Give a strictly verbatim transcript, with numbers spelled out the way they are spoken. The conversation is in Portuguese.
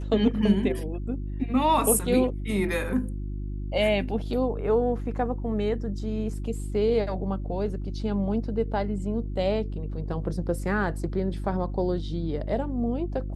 todo o Uhum. conteúdo, Nossa, porque eu mentira. é, porque eu, eu ficava com medo de esquecer alguma coisa, porque tinha muito detalhezinho técnico. Então, por exemplo, assim, ah, disciplina de farmacologia, era muita